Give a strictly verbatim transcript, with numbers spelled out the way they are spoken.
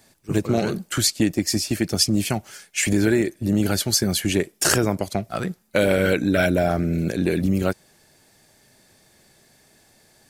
Honnêtement, ouais. tout ce qui est excessif est insignifiant. Je suis désolé, l'immigration, c'est un sujet très important. Ah oui. Euh, la, la, l'immigration...